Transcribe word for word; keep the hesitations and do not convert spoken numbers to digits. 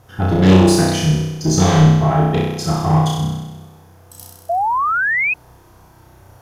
and a mail section designed by Victor Hartmann.